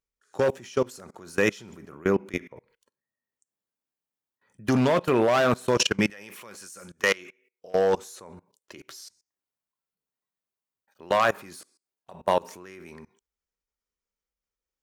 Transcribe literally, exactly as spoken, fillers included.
coffee shops and conversation with the real people. Do not rely on social media influencers and their awesome tips. Life is about living.